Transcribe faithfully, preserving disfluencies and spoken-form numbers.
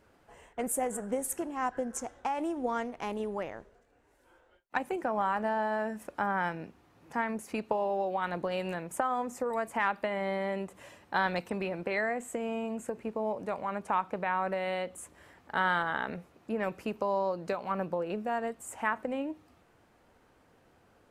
and says this can happen to anyone, anywhere. I think a lot of um, times people will want to blame themselves for what's happened. Um, it can be embarrassing, so people don't want to talk about it. Um, you know, people don't want to believe that it's happening.